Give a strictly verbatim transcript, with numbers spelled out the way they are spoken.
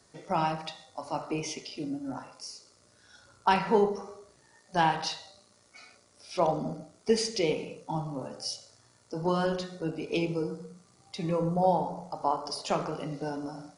deprived of our basic human rights. I hope that from this day onwards, the world will be able to know more about the struggle in Burma